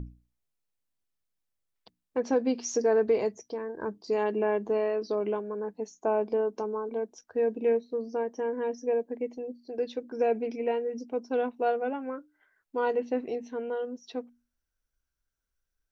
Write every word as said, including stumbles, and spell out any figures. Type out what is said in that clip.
E, tabii ki sigara bir etken. Akciğerlerde zorlanma, nefes darlığı, damarları tıkıyor. Biliyorsunuz zaten her sigara paketinin üstünde çok güzel bilgilendirici fotoğraflar var ama maalesef insanlarımız çok